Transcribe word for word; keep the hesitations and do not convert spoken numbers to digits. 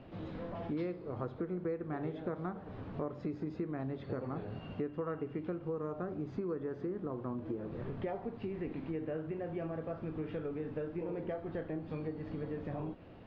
ये hospital bed manage करना और सीसीसी मैनेज करना ये थोड़ा डिफ़िकल्ट हो रहा था, इसी वजह से लॉकडाउन किया गया। क्या कुछ चीज़ है, क्योंकि ये दस दिन अभी हमारे पास में क्रूशल हो गए, दस दिनों में क्या कुछ अटेम्प्ट्स होंगे जिसकी वजह से हम